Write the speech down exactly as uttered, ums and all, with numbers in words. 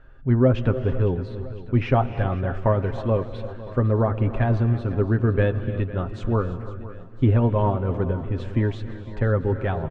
We rushed up the hills. We shot down their farther slopes. From the rocky chasms of the riverbed he did not swerve. He held on over them his fierce, terrible gallop.